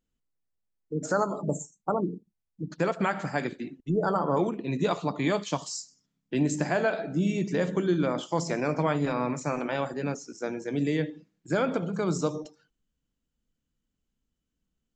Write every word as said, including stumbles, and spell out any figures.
بس انا بس انا مختلف معاك في حاجه في دي دي انا بقول ان دي اخلاقيات شخص، لان استحاله دي تلاقيها في كل الاشخاص. يعني انا طبعا هي مثلا انا معايا واحد هنا زي- زميل ليا، زي ما انت بتقول كده بالظبط.